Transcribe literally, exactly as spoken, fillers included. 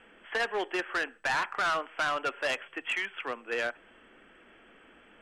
several different background sound effects to choose from there.